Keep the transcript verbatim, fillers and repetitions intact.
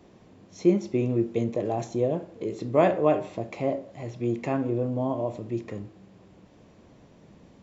since being repainted last year its bright white facade has become even more of a beacon